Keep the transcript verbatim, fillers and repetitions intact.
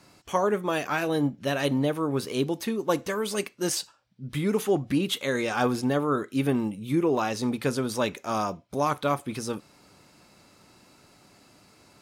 part of my island that I never was able to. Like, there was like this beautiful beach area I was never even utilizing because it was like uh, blocked off because of